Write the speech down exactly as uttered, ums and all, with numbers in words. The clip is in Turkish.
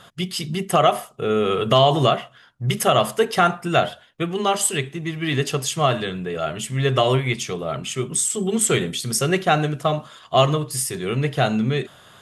Bir, ki- bir taraf e, dağlılar, bir tarafta kentliler. Ve bunlar sürekli birbiriyle çatışma hallerindeylermiş. Birbiriyle dalga geçiyorlarmış. Ve bu- bunu söylemişti. Mesela ne kendimi tam Arnavut hissediyorum, ne kendimi